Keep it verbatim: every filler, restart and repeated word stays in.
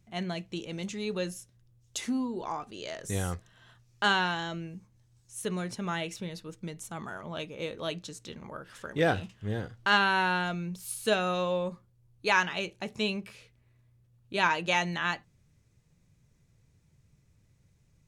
and like the imagery was too obvious. Yeah. Um, similar to my experience with Midsommar, like it like just didn't work for yeah, me. Yeah. Yeah. Um. So yeah, and I I think yeah again that